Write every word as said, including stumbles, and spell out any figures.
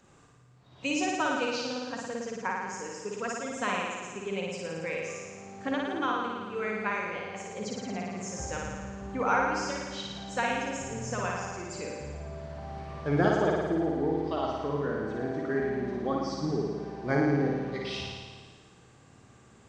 These are foundational customs and practices which Western science is beginning to embrace. Kanang-kamali view our environment as an interconnected system. Through our research, scientists and S O X do too. And that's why four world-class programs are integrated into one school, lending it